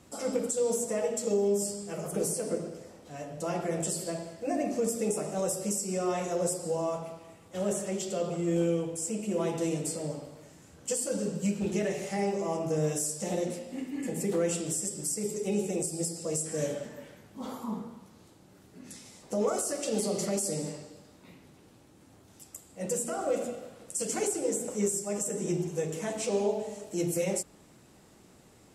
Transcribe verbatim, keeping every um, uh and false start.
Group of tools, static tools, and I've got a separate uh, diagram just for that. And that includes things like L S P C I, L S guac, L S H W, C P U I D, and so on. Just so that you can get a hang on the static configuration of the system, see if anything's misplaced there. The last section is on tracing. And to start with, so tracing is, is like I said, the, the catch-all, the advanced